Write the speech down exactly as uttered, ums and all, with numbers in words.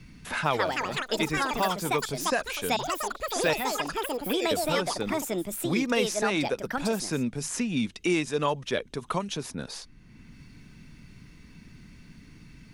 However, it is part of a perception. Say, we may say that the person perceived we may is say that the person perceived is an object of consciousness.